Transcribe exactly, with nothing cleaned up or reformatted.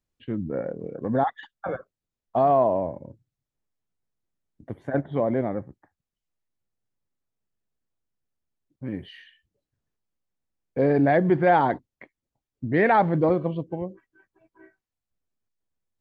مش ما بنلعبش. اه اه. انت سألت سؤالين على فكرة. ماشي. آه، اللعيب بتاعك بيلعب في الدوري الخمسة الكبرى.